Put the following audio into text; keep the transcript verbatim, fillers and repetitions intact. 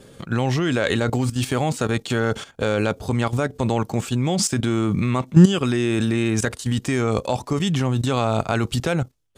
L'enjeu et la, et la grosse différence avec euh, la première vague pendant le confinement, c'est de maintenir les, les activités euh, hors Covid, j'ai envie de dire, à, à l'hôpital.